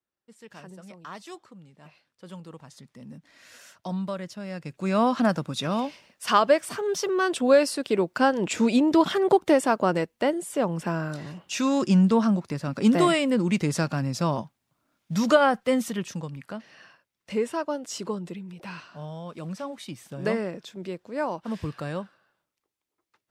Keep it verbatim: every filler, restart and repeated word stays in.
했을 가능성이, 가능성이 아주 큽니다. 네. 저 정도로 봤을 때는 엄벌에 처해야겠고요. 하나 더 보죠. 사백삼십만 조회수 기록한 주인도 한국대사관의 댄스 영상. 주인도 한국대사관. 그러니까 인도에 네. 있는 우리 대사관에서 누가 댄스를 춘 겁니까? 대사관 직원들입니다. 어, 영상 혹시 있어요? 네, 준비했고요. 한번 볼까요?